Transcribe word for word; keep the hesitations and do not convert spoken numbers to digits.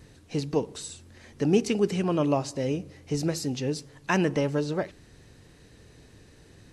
his books, the meeting with him on the last day, his messengers, and the day of resurrection.